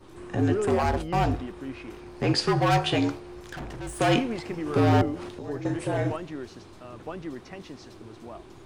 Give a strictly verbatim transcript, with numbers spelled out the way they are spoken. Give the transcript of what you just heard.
and it's a lot of fun. Thanks for watching. Come to the site. T Vs can be removed, or traditional bungee, uh, bungee retention system as well.